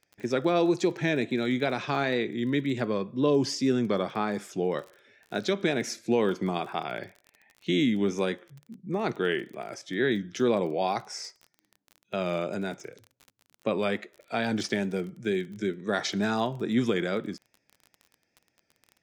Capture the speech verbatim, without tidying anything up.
He's like, well, with Joe Panik, you know, you got a high, you maybe have a low ceiling, but a high floor. Uh, Joe Panik's floor is not high. He was like not great last year. He drew a lot of walks, uh, and that's it. But like, I understand the, the, the rationale that you've laid out is